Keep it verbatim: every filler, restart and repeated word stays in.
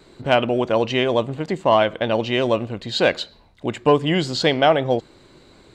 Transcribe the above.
compatible with L G A eleven fifty-five and L G A eleven fifty-six, which both use the same mounting hole